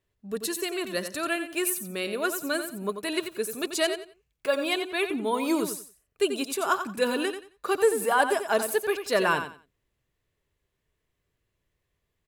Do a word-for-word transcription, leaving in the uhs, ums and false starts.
بہٕ چھس ییٚمہ ریسٹورینٹ کس مینوس منٛز مختلف قسمہٕ چن کٔمین پیٹھ مویوٗس تہٕ یہ چھ اکھ دہلہِ کھۄتہٕ زیادٕ عرصہٕ پیٹھٕ چلان۔